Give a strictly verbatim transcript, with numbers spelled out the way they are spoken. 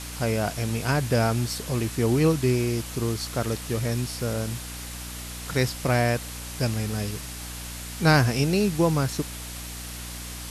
kayak Amy Adams, Olivia Wilde, terus Scarlett Johansson, Chris Pratt, dan lain-lain. Nah, ini gue masuk